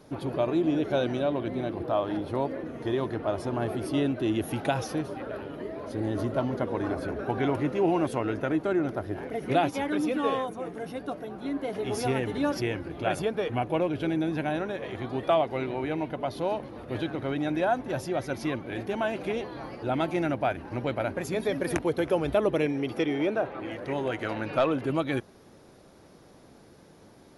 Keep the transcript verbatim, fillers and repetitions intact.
en su carril y deja de mirar lo que tiene al costado. Y yo creo que para ser más eficientes y eficaces se necesita mucha coordinación, porque el objetivo es uno solo, el territorio no está gente. Gracias, presidente. ¿Muchos proyectos pendientes del y gobierno siempre, anterior? Siempre, claro. Presidente. Me acuerdo que yo en la Intendencia Canelones ejecutaba con el gobierno que pasó proyectos que venían de antes y así va a ser siempre. El tema es que la máquina no pare, no puede parar. Presidente, ¿el presupuesto hay que aumentarlo para el Ministerio de Vivienda? Y todo hay que aumentarlo, el tema que